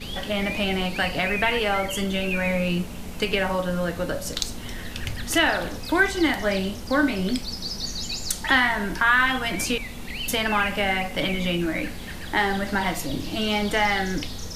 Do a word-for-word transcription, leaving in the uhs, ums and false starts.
in a panic like everybody else in January to get a hold of the liquid lipsticks. So fortunately for me, um, I went to Santa Monica at the end of January um, with my husband, and um,